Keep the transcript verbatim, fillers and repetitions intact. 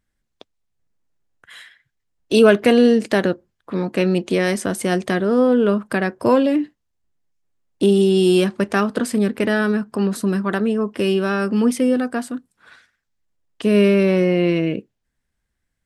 Igual que el tarot, como que mi tía eso hacía el tarot, los caracoles, y después estaba otro señor que era me- como su mejor amigo que iba muy seguido a la casa, que